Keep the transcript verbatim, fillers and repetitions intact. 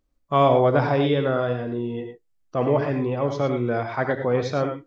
اه هو ده حقيقي. انا يعني طموح اني اوصل لحاجه كويسه،